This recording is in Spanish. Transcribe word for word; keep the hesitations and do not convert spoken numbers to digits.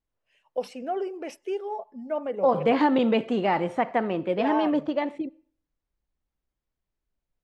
O si no lo investigo, no me lo Oh, creo. déjame investigar, exactamente. Déjame Claro. investigar si